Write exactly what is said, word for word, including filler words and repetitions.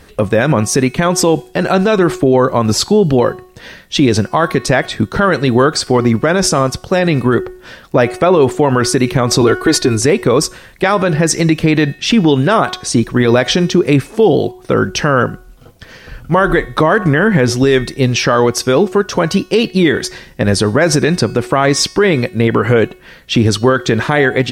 of them on city council and another four on the school board. She is an architect who currently works for the Renaissance Planning Group. Like fellow former city councilor Kristen Zakos, Galvin has indicated she will not seek re-election to a full third term. Margaret Gardner has lived in Charlottesville for twenty-eight years and is a resident of the Fry's Spring neighborhood. She has worked in higher education